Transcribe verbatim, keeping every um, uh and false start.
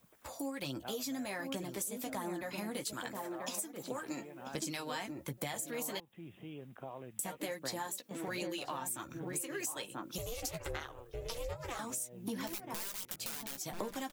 Supporting Asian American and Pacific Islander Heritage Month is important. But you know what? The best reason is that they're just really awesome. Seriously, you need to check them out. And you know what else? You have an opportunity to open up